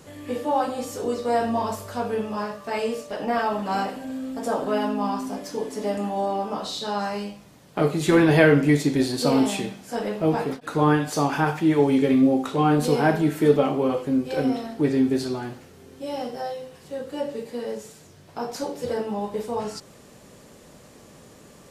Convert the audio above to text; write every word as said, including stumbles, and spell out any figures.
Before I used to always wear a mask covering my face, but now I'm like, I don't wear a mask, I talk to them more, I'm not shy. Oh, because you're in the hair and beauty business, yeah, aren't you? So they're okay. Quite... Clients are happy, or you're getting more clients, yeah. Or how do you feel about work and, yeah. and with Invisalign? Yeah, they feel good because I talk to them more before I was